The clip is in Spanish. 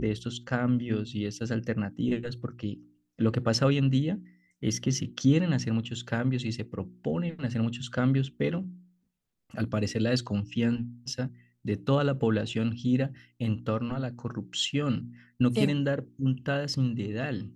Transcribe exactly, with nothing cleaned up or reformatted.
de estos cambios y estas alternativas, porque lo que pasa hoy en día es que se quieren hacer muchos cambios y se proponen hacer muchos cambios, pero al parecer la desconfianza de toda la población gira en torno a la corrupción. No sí. quieren dar puntadas sin dedal.